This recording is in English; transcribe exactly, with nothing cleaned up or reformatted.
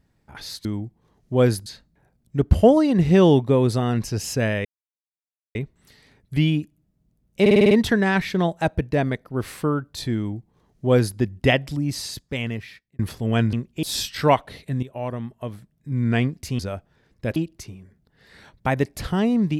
was Napoleon Hill goes on to say, the international epidemic referred to was the deadly Spanish influenza. It struck in the autumn of nineteen eighteen. By the time the